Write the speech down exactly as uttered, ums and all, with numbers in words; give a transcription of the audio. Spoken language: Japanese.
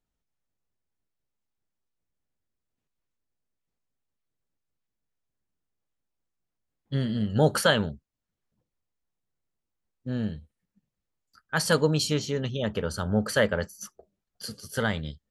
うんうん。もう臭いもん。うん。明日ゴミ収集の日やけどさ、もう臭いからつ、ちょっと辛いね。